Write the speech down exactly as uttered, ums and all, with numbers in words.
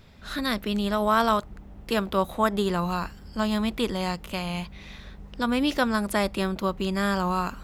ขนาดปีนี้เราว่าเราเตรียมตัวโคตรดีแล้วอะเรายังไม่ติดเลยอะแกเราไม่มีกำลังใจเตรียมตัวปีหน้าแล้วอะ